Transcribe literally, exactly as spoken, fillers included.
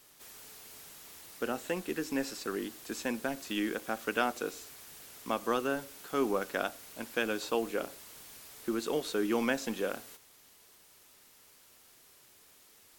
But I think it is necessary to send back to you Epaphroditus, my brother, co-worker, and fellow soldier, who is also your messenger.